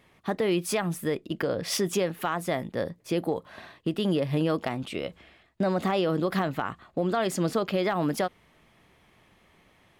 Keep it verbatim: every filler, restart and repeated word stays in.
他对于这样子的一个事件发展的结果，一定也很有感觉。那么他也有很多看法。我们到底什么时候可以让我们教